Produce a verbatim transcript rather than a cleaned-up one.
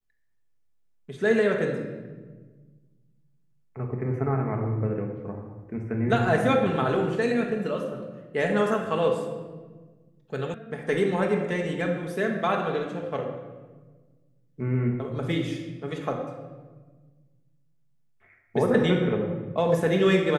مش ليلى، يا مكنزي. انا كنت مستني على معلومه من بدري أوي بصراحه، كنت مستنيه. لا سيبك من المعلوم، مش ليلى، يا مكنزي اصلا. يعني احنا مثلا خلاص كنا محتاجين مهاجم تاني جنب وسام بعد ما جريتشار خرج. امم. طب مفيش مفيش حد. هو ده مستنيين. الفكره. اه مستنيين وينج